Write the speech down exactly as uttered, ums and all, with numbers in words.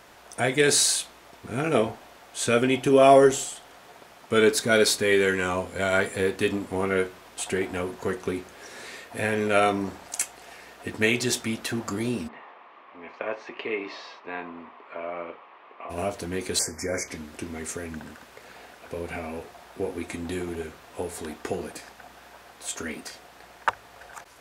I guess, I don't know, seventy-two hours, but it's got to stay there now. I, I didn't want to straighten out quickly, and um, it may just be too green. And if that's the case, then uh, I'll have to make a suggestion to my friend about how what we can do to hopefully pull it straight.